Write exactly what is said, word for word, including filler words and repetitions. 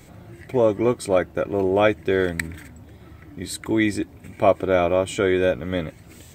plug looks like, that little light there, and you squeeze it and pop it out. I'll show you that in a minute.